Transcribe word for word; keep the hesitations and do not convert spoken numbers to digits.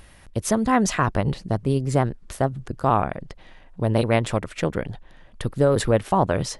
It sometimes happened that the exempts of the guard, when they ran short of children, took those who had fathers